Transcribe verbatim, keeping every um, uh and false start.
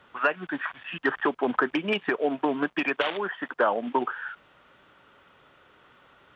За ниточку, сидя в теплом кабинете, он был на передовой всегда, он был